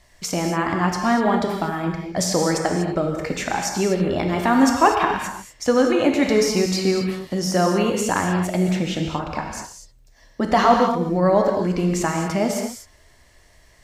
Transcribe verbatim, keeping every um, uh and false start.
Understand that, and that's why I want to find a source that we both could trust, you and me, and I found this podcast. So let me introduce you to the Zoe Science and Nutrition Podcast. With the help of world-leading scientists,